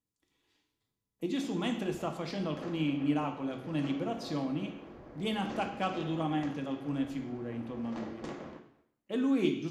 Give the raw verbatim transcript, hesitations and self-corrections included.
E Gesù, mentre sta facendo alcuni miracoli, alcune liberazioni, viene attaccato duramente da alcune figure intorno a lui. E lui